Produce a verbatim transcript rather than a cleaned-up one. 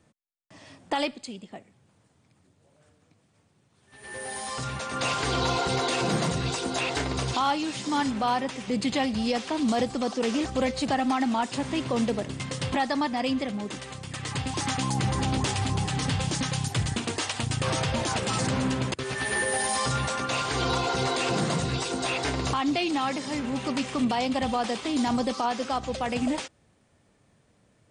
தலைப்புச் செய்திகள். ஆயுஷ்மான் பாரத் டிஜிட்டல் இயக்கம் மருத்துவத்துறையில் புரட்சிகரமான மாற்றத்தை கொண்டுவரும் பிரதமர் நரேந்திர மோடி. அண்டை நாடுகள் ஊக்குவிக்கும் பயங்கரவாதத்தை நமது பாதுகாப்பு படையினர்